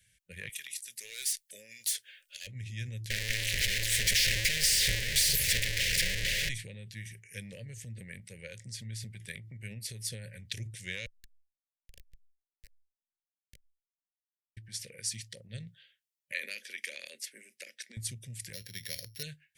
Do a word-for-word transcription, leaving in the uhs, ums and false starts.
hergerichtet alles und haben hier natürlich für die Shuttles, ich war natürlich enorme Fundamentarbeiten. Sie müssen bedenken, bei uns hat es ein Druckwerk bis dreißig Tonnen, ein Aggregat, wir takten in Zukunft die Aggregate,